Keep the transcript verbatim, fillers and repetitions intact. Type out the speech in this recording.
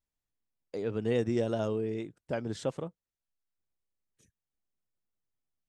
اليابانيه دي يا لهوي بتعمل الشفره.